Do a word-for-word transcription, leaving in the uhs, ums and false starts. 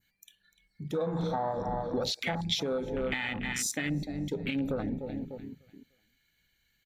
Domhall was captured and sent to England.